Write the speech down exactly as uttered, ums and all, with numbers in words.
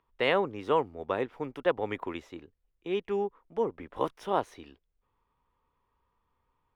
তেওঁ নিজৰ মোবাইল ফোনটোতে বমি কৰিছিল। এইটো বৰ বিভৎস আছিল।